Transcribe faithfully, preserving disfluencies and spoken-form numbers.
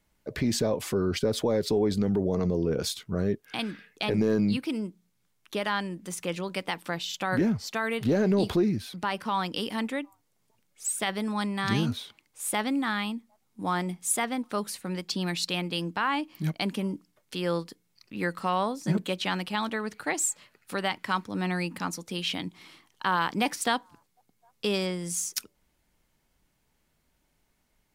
a piece out first. That's why it's always number one on the list, right? And and, and then you can get on the schedule, get that fresh start yeah. started. Yeah, no, you, please. By calling eight hundred, seven one nine, seven nine one seven. Folks from the team are standing by yep. and can field your calls and yep. get you on the calendar with Chris for that complimentary consultation. Uh, next up is